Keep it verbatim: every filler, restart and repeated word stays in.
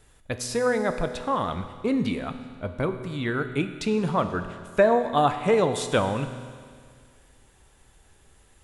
At Seringapatam, India, about the year eighteen hundred, fell a hailstone